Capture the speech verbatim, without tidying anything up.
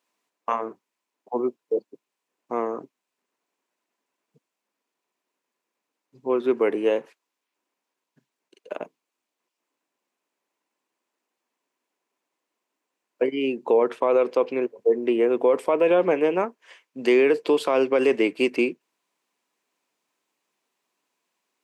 हाँ, वो भी हाँ, वो भी बढ़िया है। भाई गॉड फादर तो अपनी लेजेंड ही है। गॉड फादर यार मैंने ना डेढ़ दो साल पहले देखी थी।